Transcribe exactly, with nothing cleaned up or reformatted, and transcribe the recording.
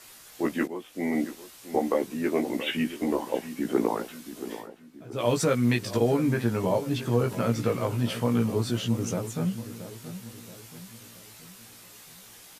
Und die Russen bombardieren und schießen noch auf diese Leute. Also außer mit Drohnen wird ihnen überhaupt nicht geholfen, also dann auch nicht von den russischen Besatzern?